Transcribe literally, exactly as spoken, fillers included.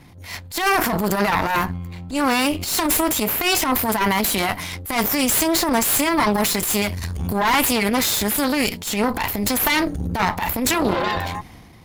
这可不得了了，因为圣书体非常复杂难学，在最兴盛的西安王国时期，古埃及人的识字率只有百分之三到百分之五。